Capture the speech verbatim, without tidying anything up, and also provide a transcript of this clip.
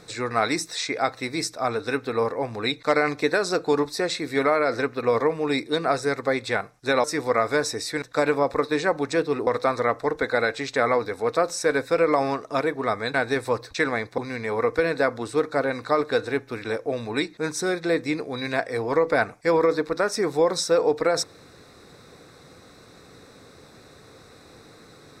jurnalist și activist al drepturilor omului, care anchetează corupția și violarea drepturilor omului în Azerbaidjan. De la zi vor avea sesiuni care va proteja bugetul. Important raport pe care aceștia l-au de votat se referă la un regulament de vot, cel mai important Uniunii Europene, de abuzuri care încalcă drepturile omului în țările din Uniunea Europeană. Eurodeputații vor să oprească